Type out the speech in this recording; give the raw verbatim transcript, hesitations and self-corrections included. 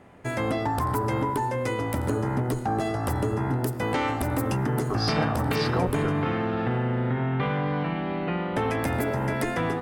The Sound Sculptor.